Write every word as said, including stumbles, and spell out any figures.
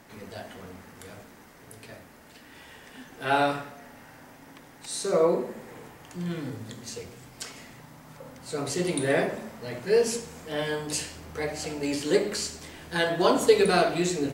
at that point. Yeah. Okay. Uh, so, hmm, let me see. So I'm sitting there like this and practicing these licks. And one thing about using the